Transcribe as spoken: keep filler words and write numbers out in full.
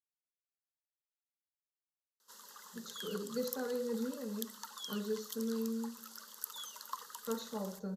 Gastar a energia, né? Às vezes também faz falta.